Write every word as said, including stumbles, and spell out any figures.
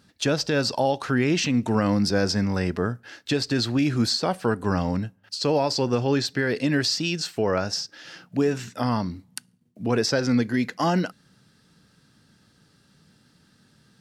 Just as all creation groans as in labor, just as we who suffer groan, so also the Holy Spirit intercedes for us with um, what it says in the Greek, un